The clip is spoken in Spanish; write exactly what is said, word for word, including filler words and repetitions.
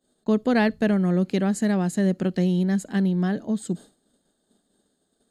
corporal, pero no lo quiero hacer a base de proteínas animal o sub